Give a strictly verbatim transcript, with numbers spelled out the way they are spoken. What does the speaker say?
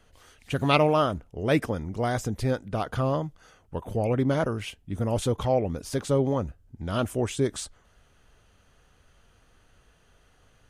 Check them out online, lakeland glass and tint dot com, where quality matters. You can also call them at six oh one, nine four six,